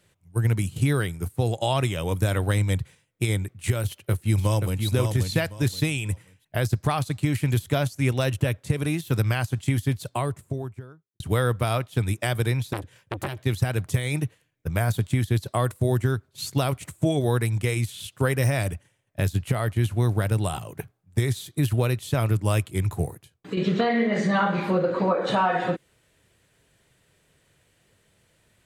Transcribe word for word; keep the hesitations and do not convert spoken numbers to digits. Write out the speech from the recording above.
We're going to be hearing the full audio of that arraignment in just a few moments. A few Though moments, to set moments, the scene, moments. As the prosecution discussed the alleged activities of the Massachusetts art forger, his whereabouts, and the evidence that detectives had obtained, the Massachusetts art forger slouched forward and gazed straight ahead as the charges were read aloud. This is what it sounded like in court. The defendant is now before the court charged with